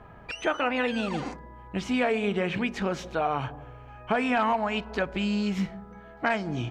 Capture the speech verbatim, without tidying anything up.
Csakalom, Jali néni! Na szia édes, mit hoztál? Ha ilyen hamar itt a víz, mennyi?